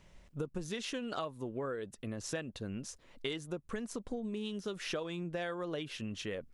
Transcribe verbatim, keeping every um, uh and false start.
The position of the words in a sentence is the principal means of showing their relationship.